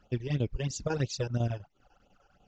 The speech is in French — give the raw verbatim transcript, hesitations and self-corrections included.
devient le principal actionnaire.